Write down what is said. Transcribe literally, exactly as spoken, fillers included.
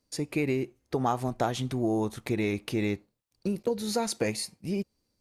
você querer tomar vantagem do outro, querer, querer, em todos os aspectos. E